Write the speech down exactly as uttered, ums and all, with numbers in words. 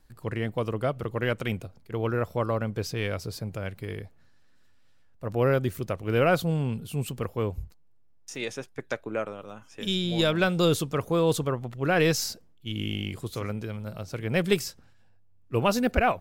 corría en cuatro K, pero corría a treinta. Quiero volver a jugarlo ahora en P C a sesenta, a ver qué... para poder disfrutar, porque de verdad es un, es un super juego. Sí, es espectacular, de verdad. Sí, y hablando de superjuegos super populares, y justo hablando acerca de Netflix, lo más inesperado.